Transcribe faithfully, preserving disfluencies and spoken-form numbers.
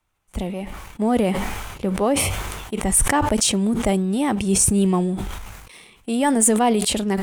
В траве море, любовь и тоска почему-то необъяснимому. Ее называли чернокожей.